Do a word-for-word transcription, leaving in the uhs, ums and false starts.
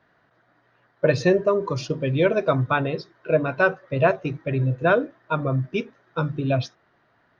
Presenta un cos superior de campanes rematat per àtic perimetral amb ampit amb pilastra.